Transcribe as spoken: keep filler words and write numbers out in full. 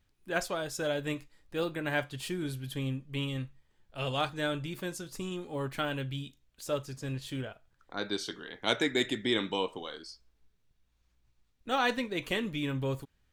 That's why I said I think they're going to have to choose between being a lockdown defensive team or trying to beat Celtics in the shootout. I disagree. I think they could beat them both ways. No, I think they can beat them both ways.